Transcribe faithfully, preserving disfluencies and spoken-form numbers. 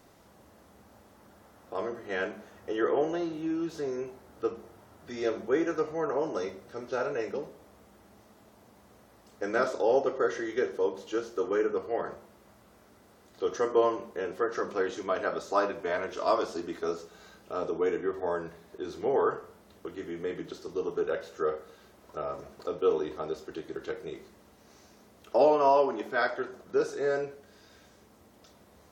palm of your hand, and you're only using the, the um, weight of the horn only, comes at an angle. And that's all the pressure you get, folks, just the weight of the horn. So trombone and French horn players who might have a slight advantage, obviously, because uh, the weight of your horn is more, will give you maybe just a little bit extra um, ability on this particular technique. All in all, when you factor this in,